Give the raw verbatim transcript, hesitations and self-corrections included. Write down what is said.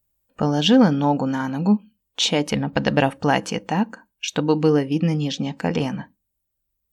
Положила ногу на ногу, тщательно подобрав платье так, чтобы было видно нижнее колено.